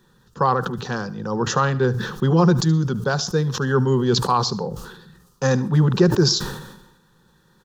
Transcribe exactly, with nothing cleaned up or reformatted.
product we can. You know, we're trying to, we want to do the best thing for your movie as possible. And we would get this